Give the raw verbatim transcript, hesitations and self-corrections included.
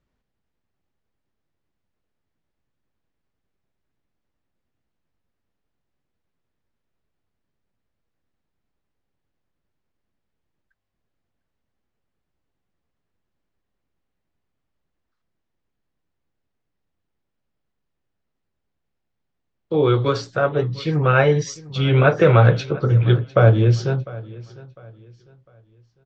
Pô, eu gostava demais de matemática, por incrível que pareça.